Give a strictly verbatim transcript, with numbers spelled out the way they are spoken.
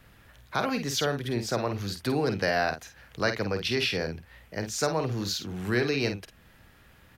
How do we discern between someone who's doing that like a magician and someone who's really in